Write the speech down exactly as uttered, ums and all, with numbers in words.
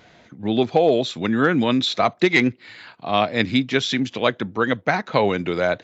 rule of holes. When you're in one, stop digging. Uh, and he just seems to like to bring a backhoe into that.